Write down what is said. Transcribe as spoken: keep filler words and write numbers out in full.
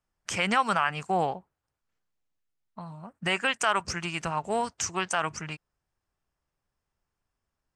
개념은 아니고, 어, 네 글자로 불리기도 하고, 두 글자로 불리,